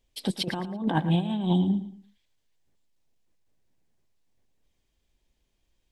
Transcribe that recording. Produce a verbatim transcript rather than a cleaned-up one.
ちょっと違うもんだね。